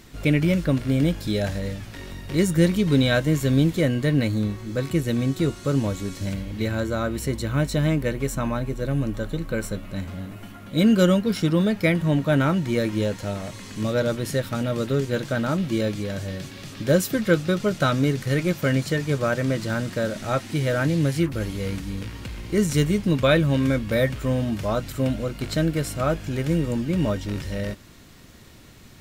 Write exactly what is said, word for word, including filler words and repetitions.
Canadian company ने किया है। इस घर की बुनियादें ज़मीन के अंदर नहीं बल्कि ज़मीन के ऊपर मौजूद हैं, लिहाजा आप इसे जहां चाहें घर के सामान की तरह मुंतकिल कर सकते हैं। इन घरों को शुरू में कैंट होम का नाम दिया गया था, मगर अब इसे खाना बदोश घर का नाम दिया गया है। दस फीट रकबे पर तामीर घर के फर्नीचर के बारे में जानकर आपकी हैरानी मज़ीद बढ़ जाएगी। इस जदीद मोबाइल होम में बेडरूम, बाथरूम और किचन के साथ लिविंग रूम भी मौजूद है।